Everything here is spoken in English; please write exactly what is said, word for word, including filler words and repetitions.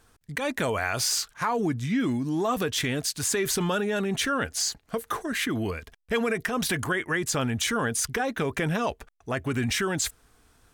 Geico asks, how would you love a chance to save some money on insurance? Of course you would. And when it comes to great rates on insurance, Geico can help. Like with insurance